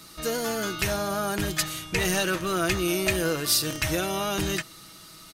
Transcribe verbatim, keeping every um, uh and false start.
ज्ञान मेहरबानी ध्यान